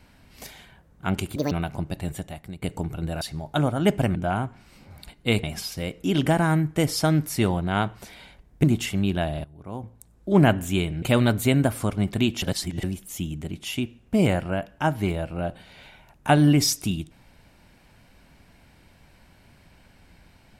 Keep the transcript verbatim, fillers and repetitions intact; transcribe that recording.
Anche chi non ha competenze tecniche comprenderà. Allora, le premesse emesse, il garante sanziona quindicimila euro un'azienda che è un'azienda fornitrice di servizi idrici per aver allestito